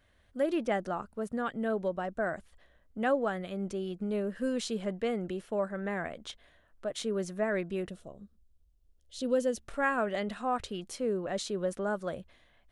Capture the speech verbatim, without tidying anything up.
Lady Dedlock was not noble by birth. No one, indeed, knew who she had been before her marriage, but she was very beautiful. She was as proud and haughty, too, as she was lovely,